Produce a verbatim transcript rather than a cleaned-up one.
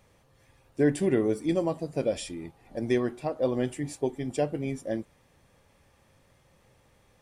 Their tutor was Inomata Tadashi, and they were taught elementary spoken Japanese and